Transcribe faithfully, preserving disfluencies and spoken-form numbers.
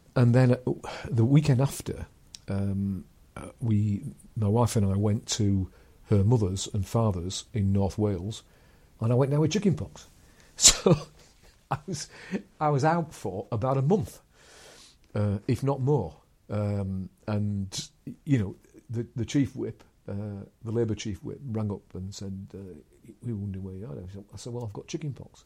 and then the weekend after, um, we, my wife and I went to her mother's and father's in North Wales, and I went down with chickenpox. So I was I was out for about a month, uh, if not more. Um, and you know, the the chief whip, uh, the Labour chief whip, rang up and said, uh, "We were wondering where you are." I said, "Well, I've got chickenpox."